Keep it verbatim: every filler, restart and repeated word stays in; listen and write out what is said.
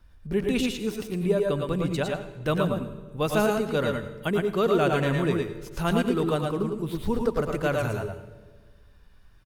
British east India कंपनीच्या दमन, वसाहतीकरण आणि कर लादण्यामुळे स्थानिक लोकांकडून उत्स्फूर्त प्रतिकार झाला.